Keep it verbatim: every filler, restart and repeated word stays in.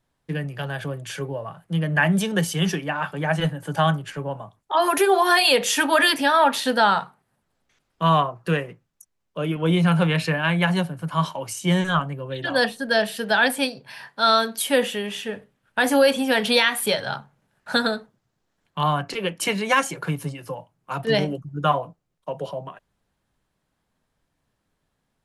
这个你刚才说你吃过吧？那个南京的咸水鸭和鸭血粉丝汤你吃过吗？哦，这个我好像也吃过，这个挺好吃的。啊，对，我我印象特别深，哎，鸭血粉丝汤好鲜啊，那个味是的，道。是的，是的，而且，嗯、确实是，而且我也挺喜欢吃鸭血的。呵呵，啊，这个其实鸭血可以自己做啊，不过我对，不知道好不好买。